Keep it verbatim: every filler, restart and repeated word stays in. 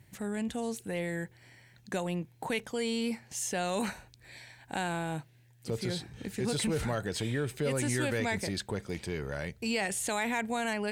for rentals. They're going quickly, so... Uh, so it's, a, if you're it's a swift for, market, so you're filling your vacancies market. quickly too, right? Yes. So I had one I